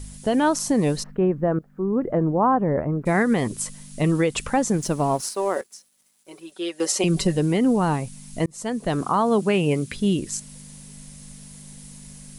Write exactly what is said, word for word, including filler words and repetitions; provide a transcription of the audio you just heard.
Then Alcinous gave them food and water and garments and rich presents of all sorts. And he gave the same to the Minuai and sent them all away in peace.